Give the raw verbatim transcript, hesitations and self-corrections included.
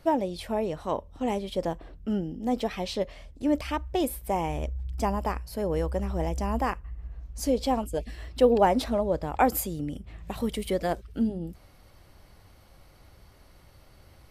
转了一圈以后，后来就觉得嗯那就还是因为他 base 在加拿大，所以我又跟他回来加拿大，所以这样子就完成了我的二次移民。然后就觉得嗯